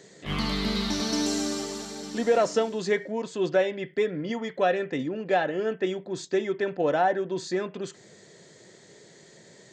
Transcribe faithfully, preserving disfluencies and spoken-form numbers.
Liberação dos recursos da M P mil e quarenta e um garantem o custeio temporário dos centros